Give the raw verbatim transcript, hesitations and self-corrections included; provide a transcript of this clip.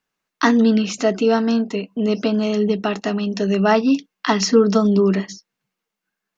Administrativamente depende del departamento de Valle, al sur de Honduras.